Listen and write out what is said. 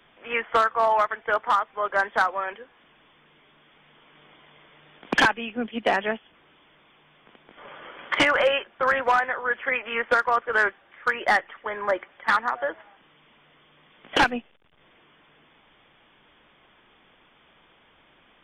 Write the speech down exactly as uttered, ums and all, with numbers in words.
use circle, reference to a possible gunshot wound. Copy. You can repeat the address. two eight three one Retreat View Circle. It's going to retreat at Twin Lake Townhouses. Copy.